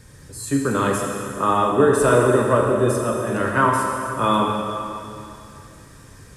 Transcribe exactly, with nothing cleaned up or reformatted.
It's super nice. Uh, we're excited. We're going to probably put this up in our house. Um,